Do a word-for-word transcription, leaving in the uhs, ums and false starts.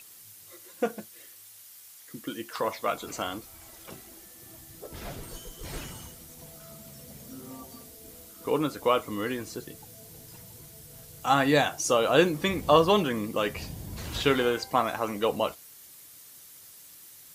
Completely crushed Ratchet's hand. Coordinates acquired from Meridian City. Ah, yeah, so I didn't think, I was wondering, like, surely this planet hasn't got much